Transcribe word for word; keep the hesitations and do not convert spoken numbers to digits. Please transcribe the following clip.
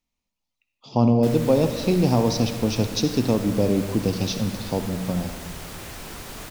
خانواده باید خیلی حواسش باشد چه کتابی برای کودکش انتخاب می‌کند.